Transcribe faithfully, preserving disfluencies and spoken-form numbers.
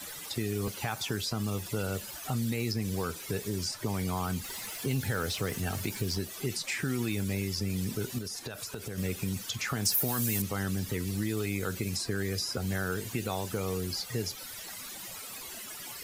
to capture some of the amazing work that is going on in Paris right now, because it, it's truly amazing the, the steps that they're making to transform the environment. They really are getting serious. Uh, Mayor Hidalgo is, has